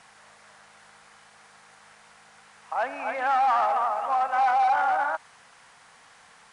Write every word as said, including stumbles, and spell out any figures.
حي على الصلاة.